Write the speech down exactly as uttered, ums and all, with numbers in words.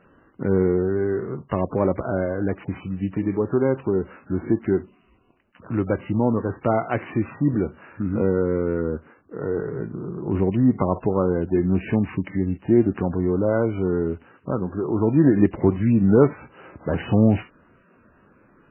euh, par rapport à, la, à l'accessibilité des boîtes aux lettres, euh, le fait que le bâtiment ne reste pas accessible mmh. euh, euh, aujourd'hui par rapport à des notions de sécurité, de cambriolage. Euh, voilà, donc aujourd'hui les, les produits neufs bah, sont